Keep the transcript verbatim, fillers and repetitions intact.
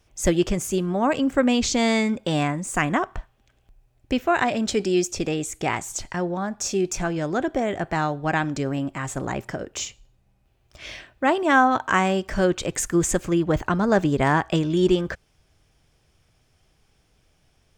so you can see more information and sign up. Before I introduce today's guest, I want to tell you a little bit about what I'm doing as a life coach. Right now, I coach exclusively with Ama La Vida, a leading